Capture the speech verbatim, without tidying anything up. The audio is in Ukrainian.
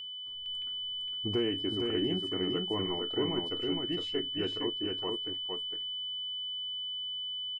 Деякі з українців незаконно утримуються вже більше як п'ять років поспіль.